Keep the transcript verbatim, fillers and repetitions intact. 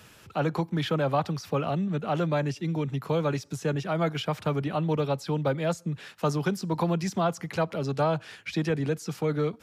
Alle gucken mich schon erwartungsvoll an. Mit alle meine ich Ingo und Nicole, weil ich es bisher nicht einmal geschafft habe, die Anmoderation beim ersten Versuch hinzubekommen. Und diesmal hat es geklappt. Also da steht ja die letzte Folge